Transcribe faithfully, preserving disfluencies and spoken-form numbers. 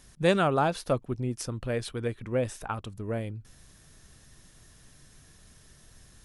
Then our livestock would need some place where they could rest out of the rain.